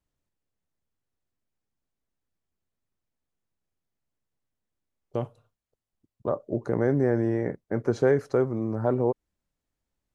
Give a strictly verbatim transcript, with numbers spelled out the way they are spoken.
صح. لا وكمان يعني انت شايف طيب ان هل هو